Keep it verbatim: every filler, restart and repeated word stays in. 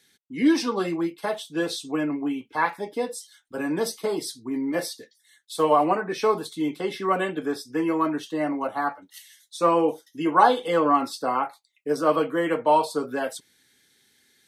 Usually we catch this when we pack the kits, but in this case, we missed it. So I wanted to show this to you in case you run into this, then you'll understand what happened. So the right aileron stock is of a grade of balsa that's